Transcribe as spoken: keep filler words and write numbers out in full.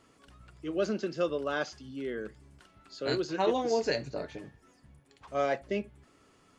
It wasn't until the last year. So uh, it was. How it long was, was it in production? Uh, I think